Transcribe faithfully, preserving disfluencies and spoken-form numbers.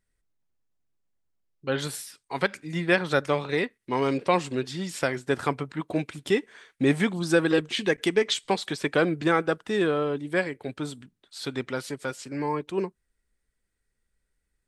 Bah, je... s- En fait, l'hiver, j'adorerais, mais en même temps, je me dis, ça risque d'être un peu plus compliqué. Mais vu que vous avez l'habitude à Québec, je pense que c'est quand même bien adapté euh, l'hiver et qu'on peut se... se déplacer facilement et tout, non?